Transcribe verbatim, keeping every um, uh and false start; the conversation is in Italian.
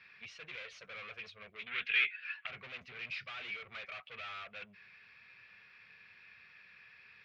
vista diversa, però alla fine sono quei due o tre argomenti principali che ormai tratto da, da